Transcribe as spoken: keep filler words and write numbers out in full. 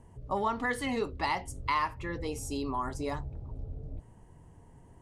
Oh, one person who bets after they see Marzia.